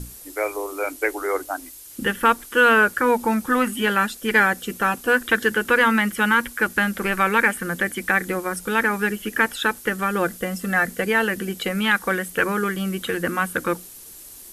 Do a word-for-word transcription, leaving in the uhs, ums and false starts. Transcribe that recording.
nivelul întregului organism. De fapt, ca o concluzie la știrea citată, cercetătorii au menționat că pentru evaluarea sănătății cardiovasculare au verificat șapte valori: tensiunea arterială, glicemia, colesterolul, indicele de masă corporală